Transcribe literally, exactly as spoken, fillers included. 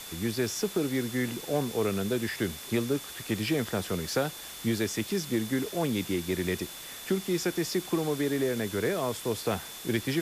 yüzde sıfır virgül on oranında düştü. Yıllık tüketici enflasyonu ise yüzde sekiz virgül on yediye geriledi. Türkiye İstatistik Kurumu verilerine göre Ağustos'ta üretici